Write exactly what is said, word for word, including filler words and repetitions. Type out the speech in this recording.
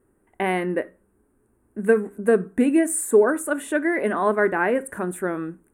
And the the biggest source of sugar in all of our diets comes from